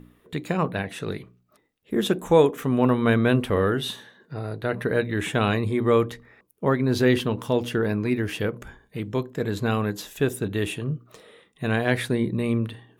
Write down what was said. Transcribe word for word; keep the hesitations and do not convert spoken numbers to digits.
to count, actually. Here's a quote from one of my mentors, uh, Doctor Edgar Schein. He wrote Organizational Culture and Leadership, a book that is now in its fifth edition, and I actually named